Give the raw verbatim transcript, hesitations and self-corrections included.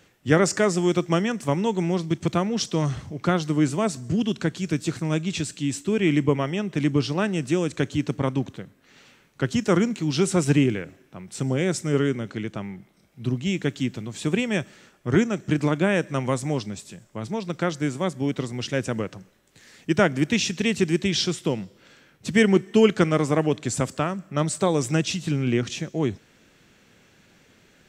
Я рассказываю этот момент во многом, может быть, потому, что у каждого из вас будут какие-то технологические истории, либо моменты, либо желание делать какие-то продукты. Какие-то рынки уже созрели, там си эм эс-ный рынок или там другие какие-то, но все время рынок предлагает нам возможности. Возможно, каждый из вас будет размышлять об этом. Итак, две тысячи третий — две тысячи шестой. Теперь мы только на разработке софта. Нам стало значительно легче. Ой.